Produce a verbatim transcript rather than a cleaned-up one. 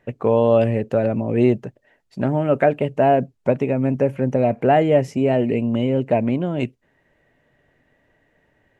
recoge toda la movida. Si no es un local que está prácticamente frente a la playa, así al, en medio del camino, y